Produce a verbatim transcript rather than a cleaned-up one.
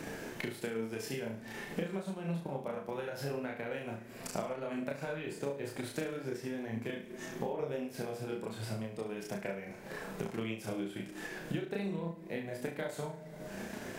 que ustedes decidan. Es más o menos como para poder hacer una cadena. Ahora la ventaja de esto es que ustedes deciden en qué orden se va a hacer el procesamiento de esta cadena de plugins Audio Suite. Yo tengo en este caso